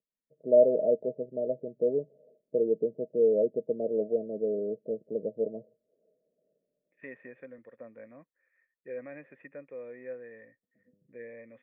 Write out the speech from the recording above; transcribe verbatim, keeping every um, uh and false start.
Claro, hay cosas malas en todo, pero yo pienso que hay que tomar lo bueno de estas plataformas. Sí, sí, eso es lo importante, ¿no? Y además necesitan todavía de, de